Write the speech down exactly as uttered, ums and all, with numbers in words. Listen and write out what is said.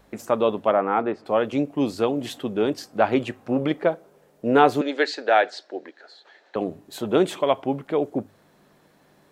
Estadual do Paraná, da história de inclusão de estudantes da rede pública nas universidades públicas. Então, estudante de escola pública ocupando